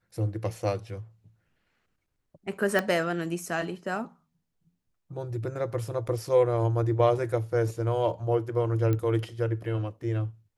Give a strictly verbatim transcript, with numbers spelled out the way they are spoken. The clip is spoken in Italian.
sono di passaggio. E cosa bevono di solito? Non dipende da persona a persona, ma di base il caffè, se no molti bevono già alcolici già di prima mattina.